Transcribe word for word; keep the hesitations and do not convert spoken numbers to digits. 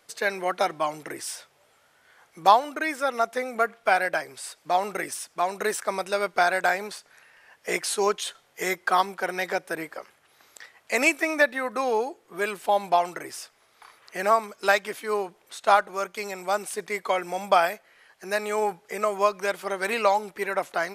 Understand what are boundaries. Boundaries are nothing but paradigms. Boundaries. Boundaries का मतलब है paradigms, एक सोच, एक काम करने का तरीका. Anything that you do will form boundaries. You know, like if you start working in one city called Mumbai, and then you, you know, work there for a very long period of time,